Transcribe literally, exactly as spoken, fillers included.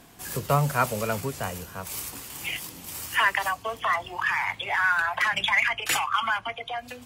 ถูกต้องครับผมกำลังพูดสายอยู่ครับค่ะกำลังพูดสายอยู่ค่ะทางดิฉันค่ะติดต่อเข้ามาเพื่อจะแจ้งเรื่อง